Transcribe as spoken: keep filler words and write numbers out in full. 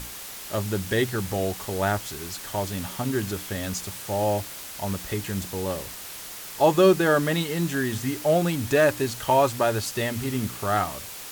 of the Baker Bowl collapses, causing hundreds of fans to fall on the patrons below. Although there are many injuries, the only death is caused by the stampeding crowd.